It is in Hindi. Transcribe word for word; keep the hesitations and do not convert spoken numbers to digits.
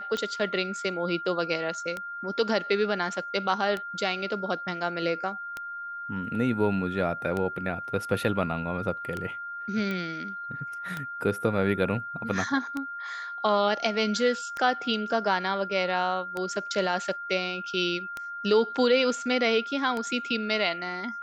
कुछ अच्छा ड्रिंक से, मोहितो वगैरह से। वो तो घर पे भी बना सकते हैं, बाहर जाएंगे तो बहुत महंगा मिलेगा। हम्म, नहीं वो मुझे आता है, वो अपने आता है, स्पेशल बनाऊंगा मैं सबके लिए। हम्म। कुछ तो मैं भी करूं अपना। और एवेंजर्स का थीम का गाना वगैरह वो सब चला सकते हैं कि लोग पूरे उसमें रहे कि हाँ उसी थीम में रहना है।